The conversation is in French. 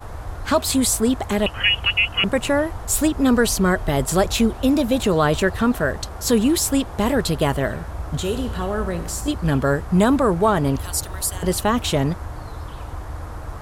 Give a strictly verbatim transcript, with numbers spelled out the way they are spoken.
Helps you sleep at a temperature? Sleep Number smart beds let you individualize your comfort, so you sleep better together. J D Power ranks Sleep Number number one in customer satisfaction